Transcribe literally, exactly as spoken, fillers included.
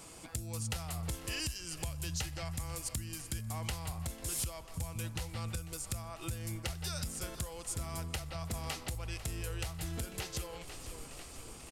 poster. Ease back the trigger and squeeze the hammer. Me drop on the ground and then me start linger. Yes, the crowd start gather all over the area. Then me jump.